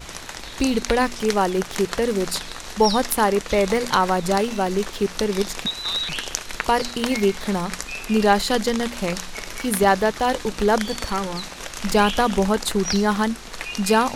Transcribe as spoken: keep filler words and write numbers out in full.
ਭੀੜ ਭੜਾਕੇ ਵਾਲੇ ਖੇਤਰ ਵਿੱਚ, ਬਹੁਤ ਸਾਰੇ ਪੈਦਲ ਆਵਾਜਾਈ ਵਾਲੇ ਖੇਤਰ ਵਿੱਚ। ਪਰ ਇਹ ਵੇਖਣਾ ਨਿਰਾਸ਼ਾਜਨਕ ਹੈ ਕਿ ਜ਼ਿਆਦਾਤਰ ਉਪਲਬਧ ਥਾਵਾਂ ਜਾਂ ਤਾਂ ਬਹੁਤ ਛੋਟੀਆਂ ਹਨ ਜਾਂ